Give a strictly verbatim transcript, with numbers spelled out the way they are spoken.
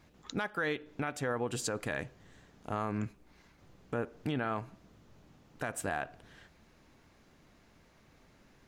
Not great, not terrible, just okay. Um, but, you know, that's that.